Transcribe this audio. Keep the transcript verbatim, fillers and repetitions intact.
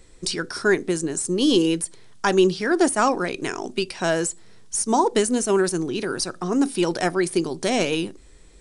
to your current business needs, I mean, hear this out right now, because small business owners and leaders are on the field every single day